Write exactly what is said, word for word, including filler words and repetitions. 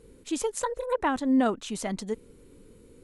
She said something about a note you sent to the...